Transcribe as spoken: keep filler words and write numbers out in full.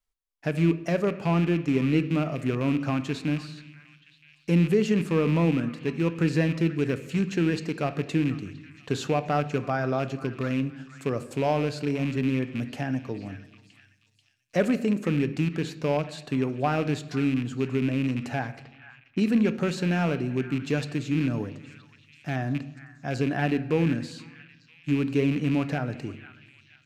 Have you ever pondered the enigma of your own consciousness? Envision for a moment that you're presented with a futuristic opportunity to swap out your biological brain for a flawlessly engineered mechanical one. Everything from your deepest thoughts to your wildest dreams would remain intact. Even your personality would be just as you know it. And, as an added bonus, you would gain immortality.